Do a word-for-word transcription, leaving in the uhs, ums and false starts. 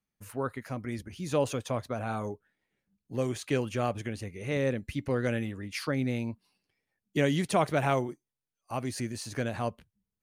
work at companies, but he's also talked about how low skilled jobs are going to take a hit and people are going to need retraining. You know, you've talked about how obviously this is going to help